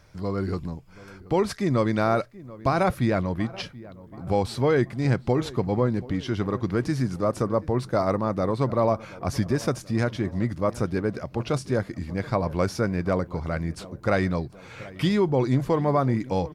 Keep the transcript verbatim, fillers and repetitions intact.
Dôveryhodnou. Poľský novinár Parafianovič vo svojej knihe Poľsko vo vojne píše, že v roku dvetisícdvadsaťdva poľská armáda rozobrala asi desať stíhačiek mig dvadsaťdeväť a po častiach ich nechala v lese nedaleko hraníc s Ukrajinou. Kyjev bol informovaný o